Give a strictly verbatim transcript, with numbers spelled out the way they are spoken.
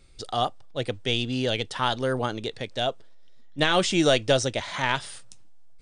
up, like a baby, like a toddler wanting to get picked up. Now she like does like a half